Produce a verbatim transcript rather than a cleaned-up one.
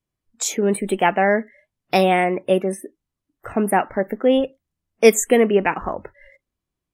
two and two together and it just comes out perfectly, it's going to be about hope.